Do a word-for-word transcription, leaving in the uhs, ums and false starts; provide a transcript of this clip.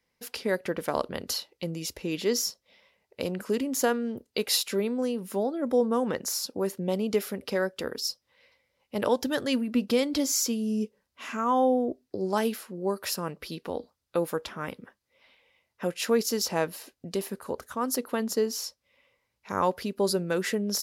character development in these pages, including some extremely vulnerable moments with many different characters. And ultimately, we begin to see how life works on people over time, how choices have difficult consequences, how people's emotions